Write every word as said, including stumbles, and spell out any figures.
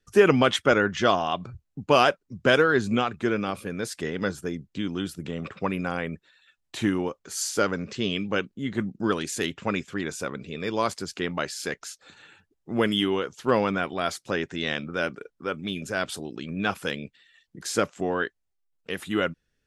did a much better job, but better is not good enough in this game, as they do lose the game twenty-nine to seventeen, but you could really say twenty-three to seventeen. They lost this game by six. When you throw in that last play at the end, that that means absolutely nothing, except for if you had